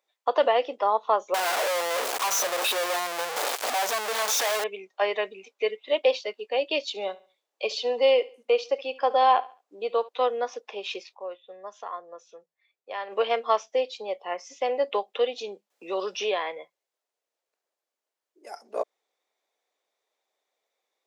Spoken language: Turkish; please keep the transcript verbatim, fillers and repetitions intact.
Hatta belki daha fazla eee, aslında bakıyor yani. Bazen bir hasta ayırabil- ayırabildikleri süre beş dakikaya geçmiyor. E şimdi beş dakikada bir doktor nasıl teşhis koysun, nasıl anlasın? Yani bu hem hasta için yetersiz hem de doktor için yorucu yani. Ya doğru.